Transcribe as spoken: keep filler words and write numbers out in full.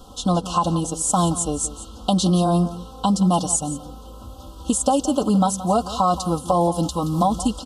national academies of sciences, engineering, and medicine. He stated that we must work hard to evolve into a multi